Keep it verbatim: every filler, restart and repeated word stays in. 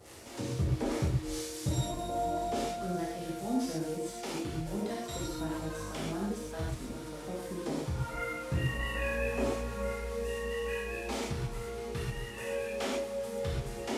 Unser Telefonservice steht Ihnen montags bis freitags von neun bis dreizehn Uhr zur Verfügung.